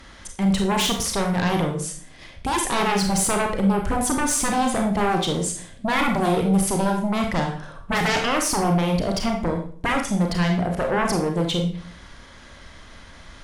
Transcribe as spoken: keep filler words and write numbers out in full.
and to worship stone idols. These idols were set up in their principal cities and villages, notably in the city of Mecca, where there also remained a temple built in the time of the older religion.